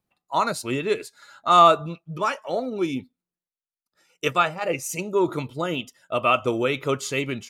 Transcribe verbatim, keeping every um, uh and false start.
Honestly, it is. Uh, my only, if I had a single complaint about the way Coach Saban